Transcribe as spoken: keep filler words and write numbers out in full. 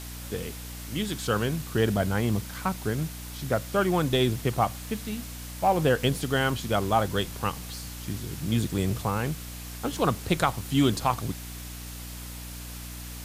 Day. Music Sermon, created by Naima Cochran. She's got thirty-one Days of Hip Hop fifty. Follow their Instagram. She's got a lot of great prompts. She's musically inclined. I just want to pick off a few and talk with